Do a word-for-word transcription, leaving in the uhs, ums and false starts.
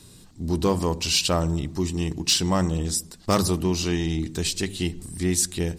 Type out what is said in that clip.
budowy oczyszczalni i później utrzymania jest bardzo duży i te ścieki wiejskie